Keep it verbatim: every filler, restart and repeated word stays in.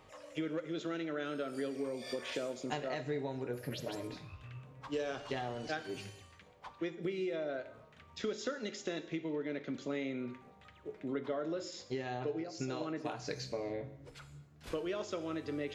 He would. He was running around on real-world bookshelves and, and stuff. And everyone would have complained. Yeah. Guaranteed. We, we uh, to a certain extent, people were going to complain regardless. Yeah. But we also it's not wanted classic Spyro. But we also wanted to make